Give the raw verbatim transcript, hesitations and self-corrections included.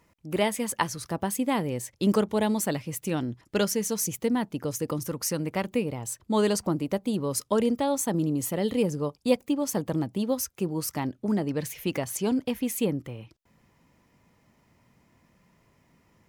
Gracias a sus capacidades, incorporamos a la gestión procesos sistemáticos de construcción de carteras, modelos cuantitativos orientados a minimizar el riesgo y activos alternativos que buscan una diversificación eficiente.